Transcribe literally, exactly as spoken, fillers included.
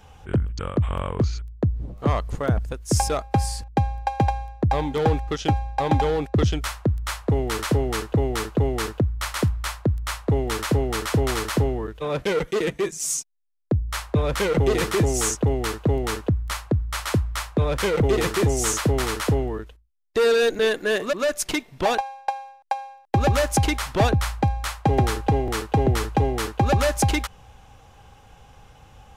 in the house. Oh crap, that sucks. I'm going pushing, I'm going pushing forward, forward, forward, forward. Forward, forward, forward, forward. Hilarious. Hilarious. Forward, forward, forward, forward. Hilarious. Forward, forward, forward, forward. Let's kick butt. Let's kick butt. Forward, forward, forward, forward. Let's kick